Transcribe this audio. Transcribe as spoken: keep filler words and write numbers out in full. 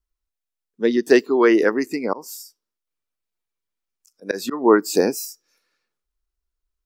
May you take away everything else. And as your word says,